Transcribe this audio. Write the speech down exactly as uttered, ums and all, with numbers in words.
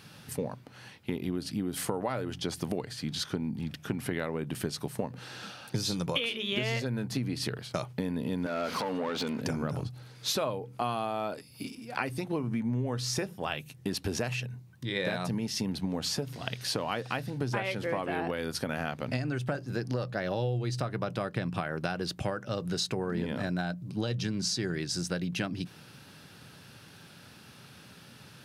form. He, he was he was for a while. He was just the voice. He just couldn't he couldn't figure out a way to do physical form. This is in the books. Idiot. This is in the T V series. Oh. In in uh, Clone Wars and, and Rebels. Know. So uh, I think what would be more Sith-like is possession. Yeah, that to me seems more Sith-like. So I, I think possession is probably a way that's going to happen. And there's look, I always talk about Dark Empire. That is part of the story yeah. and that Legends series is that he jumped. He